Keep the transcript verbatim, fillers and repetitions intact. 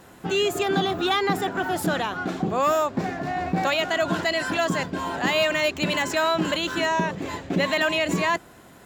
¿Y siendo lesbiana ser profesora? Oh, todavía estar oculta en el closet. Hay una discriminación brígida desde la universidad.